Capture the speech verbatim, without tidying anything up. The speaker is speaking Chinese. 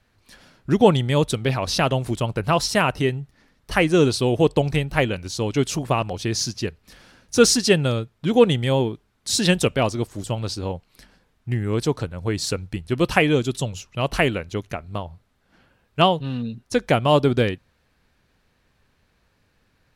如果你没有准备好夏冬服装，等到夏天太热的时候或冬天太冷的时候，就会触发某些事件。这事件呢，如果你没有事先准备好这个服装的时候，女儿就可能会生病，就比如太热就中暑，然后太冷就感冒。然后，嗯，这感冒对不对？